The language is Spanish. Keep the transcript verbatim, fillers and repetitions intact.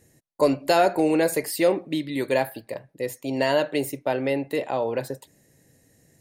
Contaba con una sección bibliográfica, destinada principalmente a obras extranjeras.